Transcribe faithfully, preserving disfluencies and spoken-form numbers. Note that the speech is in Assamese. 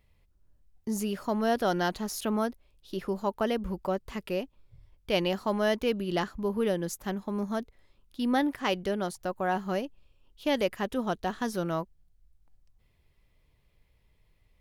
যি সময়ত অনাথাশ্ৰমত শিশুসকলে ভোকত থাকে তেনে সময়তে বিলাসবহুল অনুষ্ঠানসমূহত কিমান খাদ্য নষ্ট কৰা হয় সেয়া দেখাটো হতাশাজনক।